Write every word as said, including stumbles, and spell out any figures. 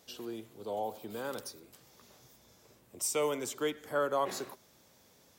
with all humanity. And so in this great paradoxical